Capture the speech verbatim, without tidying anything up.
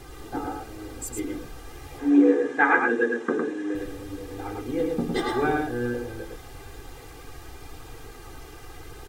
نسبيا تعددت العمليات و